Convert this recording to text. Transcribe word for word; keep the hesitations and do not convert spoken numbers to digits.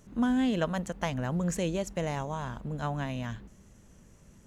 ไม่แล้วมันจะแต่งแล้วมึงเซย์เยสไปแล้วอ่ะมึงเอาไงอ่ะ